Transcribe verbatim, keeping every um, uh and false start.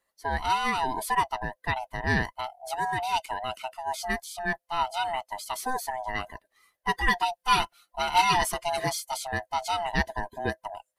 その エーアイ を恐れてばっかりたら、自分の利益をね、結局失ってしまって、人類として損するんじゃないかと。だからといって、エーアイ が先に走ってしまった人類が後から困っても